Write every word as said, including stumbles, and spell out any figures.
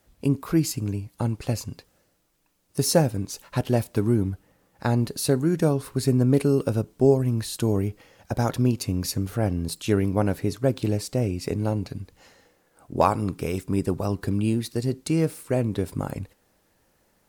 increasingly unpleasant. The servants had left the room, and Sir Rudolph was in the middle of a boring story about meeting some friends during one of his regular stays in London. One gave me the welcome news that a dear friend of mine